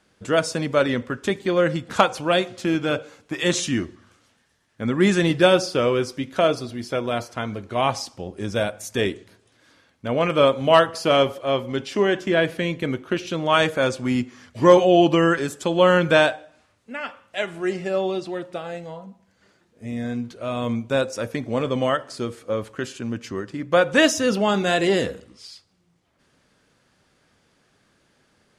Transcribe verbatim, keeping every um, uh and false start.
address anybody in particular. He cuts right to the, the issue. And the reason he does so is because, as we said last time, the gospel is at stake. Now, one of the marks of, of maturity, I think, in the Christian life as we grow older is to learn that not every hill is worth dying on. And um, that's, I think, one of the marks of, of Christian maturity. But this is one that is.